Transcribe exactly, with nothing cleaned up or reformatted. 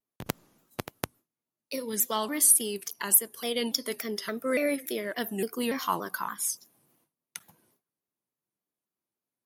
It was well received as it played into the contemporary fear of nuclear holocaust.